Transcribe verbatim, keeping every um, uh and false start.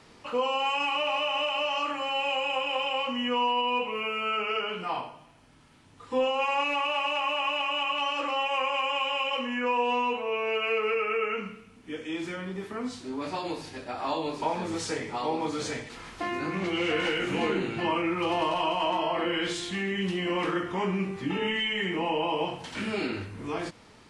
Karamjobna, Karamjobna. Is there any difference? It was almost, uh, almost, almost the same. Almost the same. Voy parlare, signor continuo.